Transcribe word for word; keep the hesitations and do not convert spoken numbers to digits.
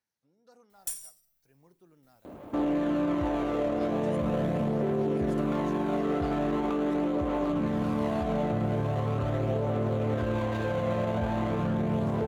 అందరూ ఉన్నారంట, త్రిమూర్తులు ఉన్నారు.